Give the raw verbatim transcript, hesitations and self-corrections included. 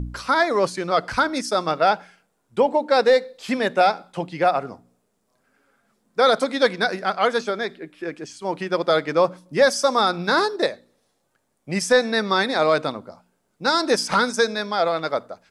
カイロスというのは神様がどこかで決めた時があるの。だから時々、ある人はね、質問を聞いたことあるけど、イエス様はなんでにせんねんまえに現れたのか、なんでさんぜんねんまえ現れなかった、